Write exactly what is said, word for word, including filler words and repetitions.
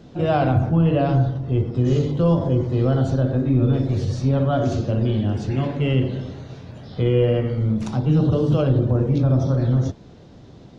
Quedar afuera este, de esto este, van a ser atendidos, no es que se cierra y se termina, sino que eh, aquellos productores que por distintas razones no se